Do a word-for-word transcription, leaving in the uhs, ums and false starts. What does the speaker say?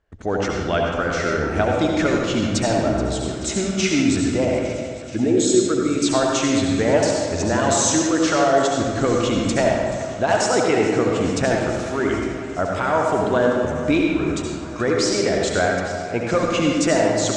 Report your blood pressure and healthy Co Q ten levels with two chews a day. The new Super Beats Heart Chews Advanced is now supercharged with Co Q ten. That's like getting Co Q ten for free. Our powerful blend of beetroot, grapeseed extract, and Co Q ten